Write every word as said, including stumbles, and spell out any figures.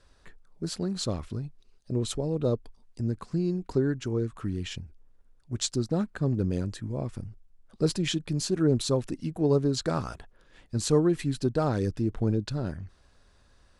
whistling softly, and was swallowed up in the clean, clear joy of creation, which does not come to man too often, lest he should consider himself the equal of his God, and so refuse to die at the appointed time.